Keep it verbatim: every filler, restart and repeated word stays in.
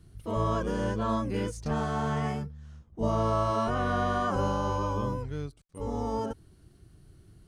for the longest time. Whoa, longest for